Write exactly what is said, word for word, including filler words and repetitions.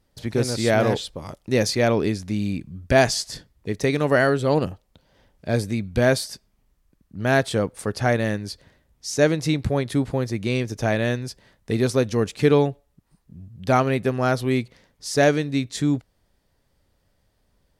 It's because Seattle, spot. yeah, Seattle is the best. They've taken over Arizona as the best matchup for tight ends. seventeen point two points a game to tight ends. They just let George Kittle dominate them last week. seventy-two